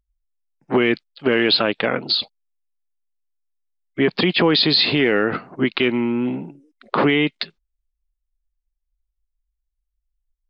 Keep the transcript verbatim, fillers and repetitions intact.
with various icons. We have three choices here. We can create